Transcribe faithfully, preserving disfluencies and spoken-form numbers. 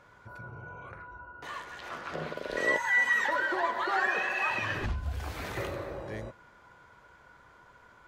Ding.